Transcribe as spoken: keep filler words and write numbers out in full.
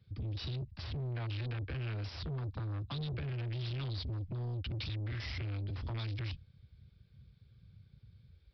pompiers submergés d'appels ce matin. Un appel à la vigilance maintenant, toutes les bûches de fromage de